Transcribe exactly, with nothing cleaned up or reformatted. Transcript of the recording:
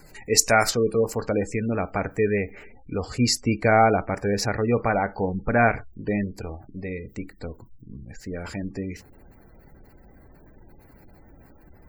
está sobre todo fortaleciendo la parte de logística, la parte de desarrollo para comprar dentro de TikTok. Decía gente...